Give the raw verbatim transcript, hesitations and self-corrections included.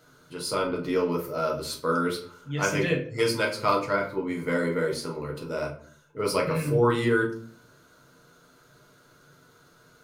just signed a deal with uh, the Spurs. Yes, I think he did. His next contract will be very, very similar to that. It was like a four-year